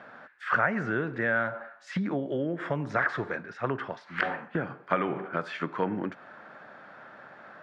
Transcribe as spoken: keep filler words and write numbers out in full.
Freise, der C O O von Saxovent ist. Hallo Thorsten. Moin. Ja, hallo, herzlich willkommen und